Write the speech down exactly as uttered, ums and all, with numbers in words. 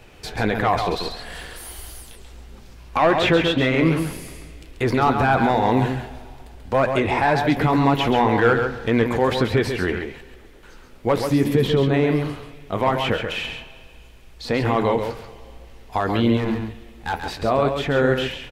Pentecostals. Our church name is not that long, but it has become much longer in the course of history. What's the official name of our church? Saint Hugolf Armenian Apostolic Church,